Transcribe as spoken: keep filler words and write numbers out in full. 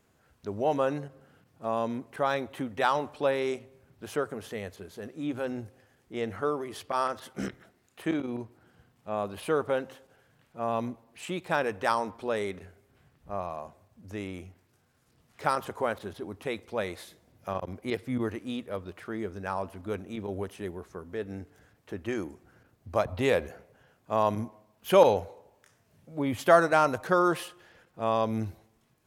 The woman um, trying to downplay the circumstances, and even in her response to uh, the serpent, um, she kind of downplayed uh, the consequences that would take place um, if you were to eat of the tree of the knowledge of good and evil, which they were forbidden to do, but did. Um, so we started on the curse. Um,